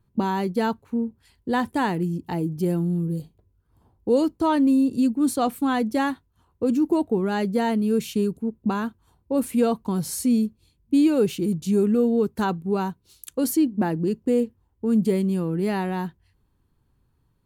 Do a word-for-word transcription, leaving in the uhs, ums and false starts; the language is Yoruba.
pa ajá kú látàrí àìjẹun rẹ̀. Òótọ́ ni igún sọ fún ajá, ojúkòkòrò ajá ni ó ṣe ikú pa á. Ó fi ọkàn sí bí yóò ṣe di olówó tabua, ó sì gbàgbé pé oúnjẹ ni ọ̀rẹ́ ara.